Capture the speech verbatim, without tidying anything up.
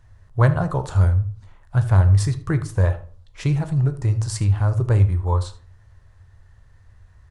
When I got home, I found Missus Briggs there, she having looked in to see how the baby was.